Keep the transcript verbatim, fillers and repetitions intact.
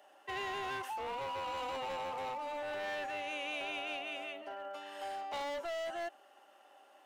For thee, although the